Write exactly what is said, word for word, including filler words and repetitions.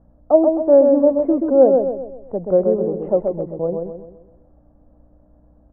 "Oh, sir, you are too good," said Bertie with a choke in his voice.